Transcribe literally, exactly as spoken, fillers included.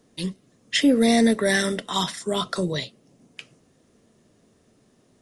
She ran aground off Rockaway.